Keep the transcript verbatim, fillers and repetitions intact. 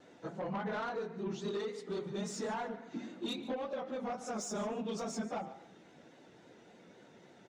reforma agrária, dos direitos previdenciários e contra a privatização dos assentamentos.